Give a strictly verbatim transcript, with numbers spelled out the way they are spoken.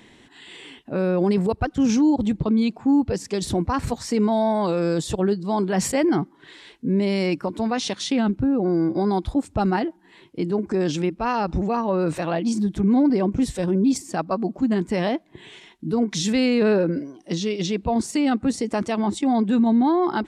Euh, on les voit pas toujours du premier coup parce qu'elles sont pas forcément euh, sur le devant de la scène, mais quand on va chercher un peu, on, on en trouve pas mal. Et donc, euh, je vais pas pouvoir euh, faire la liste de tout le monde, et en plus faire une liste, ça a pas beaucoup d'intérêt. Donc, je vais, euh, j'ai, j'ai pensé un peu cette intervention en deux moments.